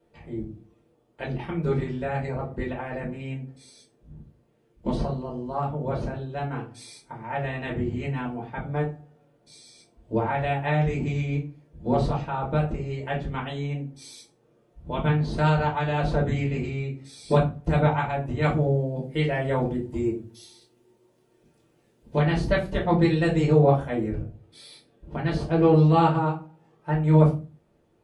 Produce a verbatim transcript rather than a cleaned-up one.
الحمد لله رب العالمين، وصلى الله وسلم على نبينا محمد وعلى آله وصحابته أجمعين ومن سار على سبيله واتبع هديه إلى يوم الدين. ونستفتح بالذي هو خير، ونسأل الله أن يوفق